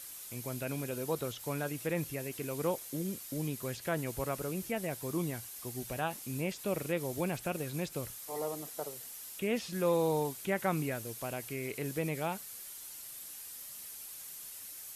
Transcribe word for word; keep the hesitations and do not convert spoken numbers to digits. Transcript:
En cuanto a número de votos, con la diferencia de que logró un único escaño por la provincia de A Coruña, que ocupará Néstor Rego. Buenas tardes, Néstor. Hola, buenas tardes. ¿Qué es lo que ha cambiado para que el B N G